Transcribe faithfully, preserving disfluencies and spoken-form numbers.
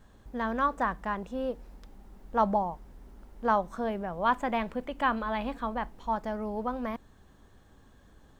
แล้วนอกจากการที่เราบอกเราเคยแบบว่าแสดงพฤติกรรมอะไรให้เขาแบบพอจะรู้บ้างไหม